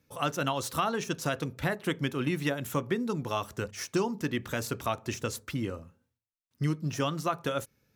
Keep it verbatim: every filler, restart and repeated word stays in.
Als eine australische Zeitung Patrick mit Olivia in Verbindung brachte, stürmte die Presse praktisch das Pier. Newton-John sagte öffentlich,